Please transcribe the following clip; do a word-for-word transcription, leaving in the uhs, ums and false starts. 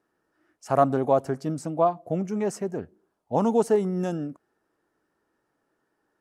사람들과 들짐승과 공중의 새들, 어느 곳에 있는